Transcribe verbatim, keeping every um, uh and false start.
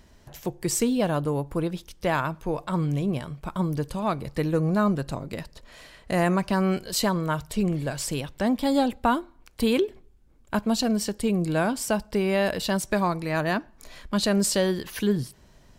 Att fokusera då på det viktiga, på andningen, på andetaget, det lugna andetaget. Man kan känna att tyngdlösheten kan hjälpa till. Att man känner sig tyngdlös, att det känns behagligare. Man känner sig flyt.